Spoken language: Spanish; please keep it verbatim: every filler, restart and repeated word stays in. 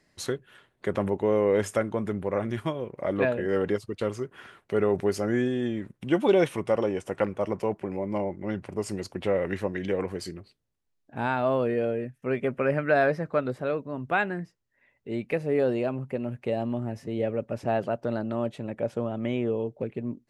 sé, que tampoco es tan contemporáneo a lo que Claro. debería escucharse, pero pues a mí, yo podría disfrutarla y hasta cantarla a todo pulmón, no, no me importa si me escucha mi familia o los vecinos. Ah, obvio, obvio. Porque, por ejemplo, a veces cuando salgo con panas, y qué sé yo, digamos que nos quedamos así ya para pasar el rato en la noche en la casa de un amigo o cualquier